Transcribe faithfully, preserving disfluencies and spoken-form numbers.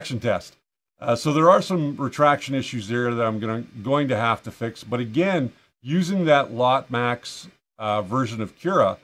test. Uh, so there are some retraction issues there that I'm gonna, going to have to fix. But again, using that LotMax uh, version of Cura,